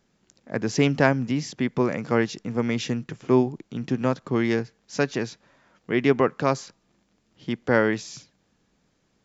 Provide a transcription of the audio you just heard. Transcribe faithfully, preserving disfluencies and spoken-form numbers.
At the same time these people encourage information to flow into North Korea such as radio broadcasts he parries